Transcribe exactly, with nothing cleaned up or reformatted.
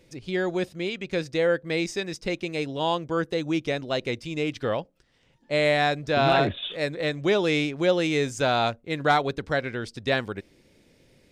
Here with me because Derek Mason is taking a long birthday weekend like a teenage girl. And uh, nice. and and Willie Willie is uh, en route with the Predators to Denver.